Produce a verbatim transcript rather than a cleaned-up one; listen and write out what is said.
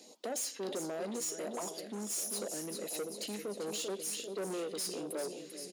Das würde meines Erachtens zu einem effektiveren Schutz der Meeresumwelt